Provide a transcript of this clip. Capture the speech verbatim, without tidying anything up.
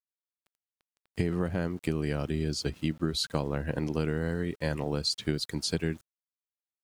Avraham Gileadi is a Hebrew scholar and literary analyst who is considered